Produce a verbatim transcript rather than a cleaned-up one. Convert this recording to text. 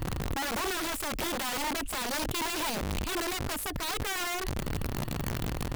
मधुमेहासाठी डाळिंब चालेल की नाही हे मला कसं काय कळणार?